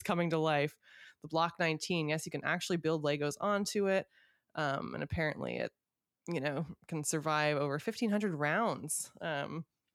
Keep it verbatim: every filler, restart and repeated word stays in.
coming to life. The Block nineteen, yes, you can actually build Legos onto it. Um, and apparently it, you know, can survive over fifteen hundred rounds. Um,